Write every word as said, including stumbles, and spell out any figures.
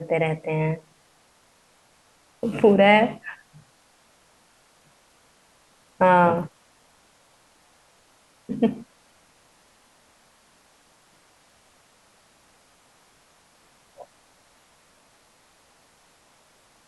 करते रहते हैं। पूरा है। हाँ।